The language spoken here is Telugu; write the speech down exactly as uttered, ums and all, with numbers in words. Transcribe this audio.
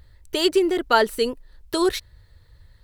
తేజిందర్ పాల్ సింగ్ తూర్ష్